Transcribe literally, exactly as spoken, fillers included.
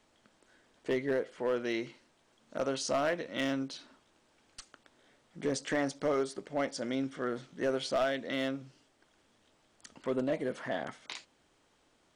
figure it for the other side, and just transpose the points I mean for the other side and for the negative half.